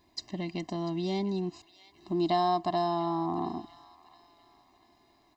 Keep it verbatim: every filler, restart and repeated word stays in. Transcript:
Espero que todo bien y con mirada para